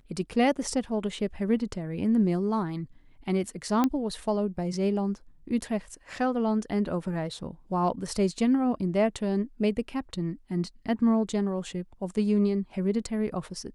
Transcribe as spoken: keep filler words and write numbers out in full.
It declared the stadholdership hereditary in the male line, and its example was followed by Zeeland, Utrecht, Gelderland and Overijssel, while the States General in their turn made the captain and admiral generalship of the Union hereditary offices.